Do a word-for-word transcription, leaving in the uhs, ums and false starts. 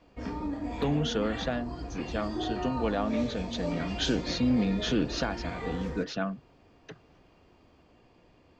东蛇山子乡是中国辽宁省沈阳市新民市下辖的一个乡。